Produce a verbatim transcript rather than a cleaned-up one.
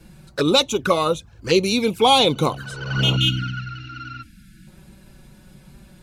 electric cars, maybe even flying cars.